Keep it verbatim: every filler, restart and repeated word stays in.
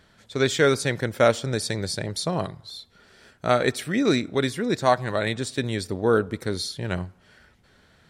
So they share the same confession, they sing the same songs. Uh, it's really, what he's really talking about, and he just didn't use the word because, you know,